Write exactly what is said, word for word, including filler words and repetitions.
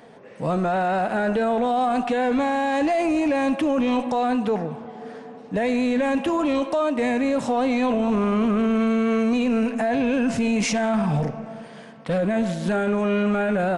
وما أدراك ما ليلة القدر ليلة القدر خير من ألف شهر تنزل الملائكة